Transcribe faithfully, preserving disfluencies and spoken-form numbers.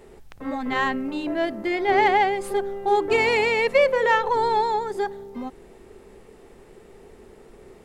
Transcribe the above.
Mon ami me délaisse, au gué vive la rose. Mon